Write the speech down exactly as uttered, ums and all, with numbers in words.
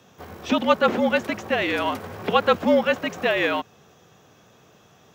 Sur droite à fond, reste extérieur. Droite à fond, reste extérieur.